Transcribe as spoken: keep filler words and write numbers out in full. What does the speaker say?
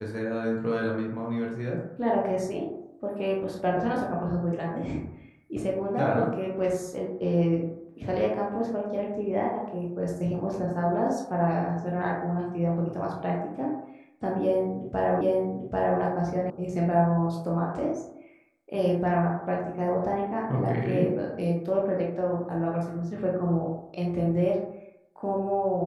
que sea dentro de la misma universidad? Claro que sí, porque, pues, para empezar, nuestro campus es muy grande, y segunda, Claro. porque, pues, el, eh, salir de campo es cualquier actividad en la que, pues, dejemos las aulas para hacer alguna actividad un poquito más práctica. También para bien para una ocasión, eh, sembramos tomates, eh, para una práctica de botánica en la Okey. que, eh, todo el proyecto a lo largo del semestre fue como entender cómo